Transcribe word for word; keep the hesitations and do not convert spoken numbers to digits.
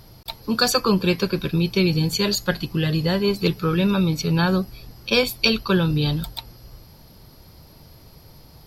Un caso concreto que permite evidenciar las particularidades del problema mencionado es el colombiano.